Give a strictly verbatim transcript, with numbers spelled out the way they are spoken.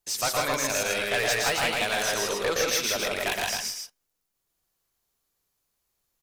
es va començar a dedicar espai a canals europeus i sud-americans.